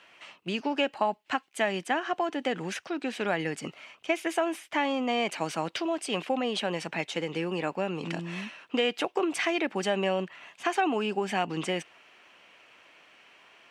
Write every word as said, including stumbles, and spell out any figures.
미국의 법학자이자 하버드대 로스쿨 교수로 알려진 캐스 선스타인의 저서 투머치 인포메이션에서 발췌된 내용이라고 합니다. 음. 근데 조금 차이를 보자면 사설 모의고사 문제